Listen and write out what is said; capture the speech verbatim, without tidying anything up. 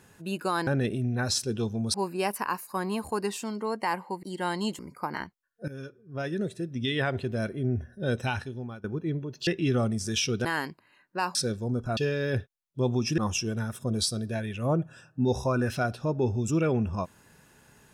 بیگانه این نسل دوم هویت افغانی خودشون رو در هویت ایرانی جو میکنن. و یه نکته دیگه هم که در این تحقیق اومده بود این بود که ایرانیزه شدن و سوم که با وجود پناهجویان افغانستانی در ایران مخالفت‌ها با حضور اونها